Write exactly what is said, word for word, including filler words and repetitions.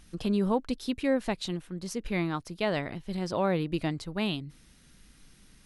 Can you hope to keep your affection from disappearing altogether if it has already begun to wane?